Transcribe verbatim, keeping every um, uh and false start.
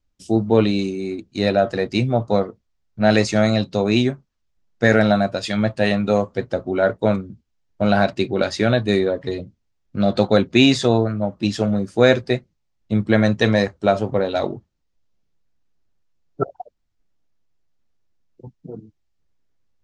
fútbol y, y el atletismo por una lesión en el tobillo, pero en la natación me está yendo espectacular con, con las articulaciones debido a que no toco el piso, no piso muy fuerte, simplemente me desplazo por el agua.